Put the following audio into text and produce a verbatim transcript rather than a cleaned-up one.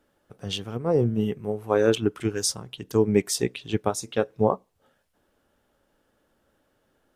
Ben, j'ai vraiment aimé mon voyage le plus récent, qui était au Mexique. J'ai passé quatre mois.